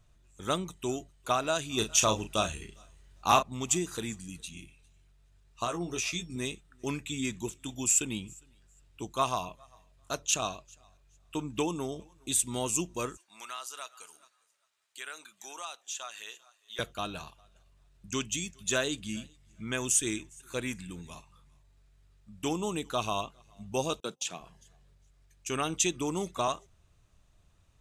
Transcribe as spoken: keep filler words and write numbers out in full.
रंग तो काला ही अच्छा होता है, आप मुझे खरीद लीजिए। हारून रशीद ने उनकी ये गुफ्तगू सुनी तो कहा, अच्छा तुम दोनों इस मौजू पर मुनाजरा करो कि रंग गोरा अच्छा है या काला। जो जीत जाएगी मैं उसे खरीद लूंगा। दोनों ने कहा, बहुत अच्छा। चुनांचे दोनों का